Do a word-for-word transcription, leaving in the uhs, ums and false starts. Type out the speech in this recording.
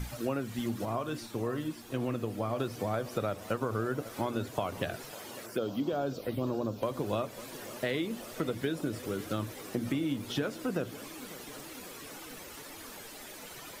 one of the wildest stories and one of the wildest lives that I've ever heard on this podcast. So you guys are going to want to buckle up, A, for the business wisdom, and B, just for the